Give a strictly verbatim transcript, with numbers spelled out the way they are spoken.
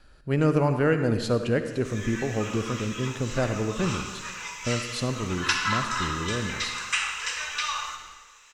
We know that on very many subjects, different people hold different and incompatible opinions. Hence, some beliefs must be erroneous.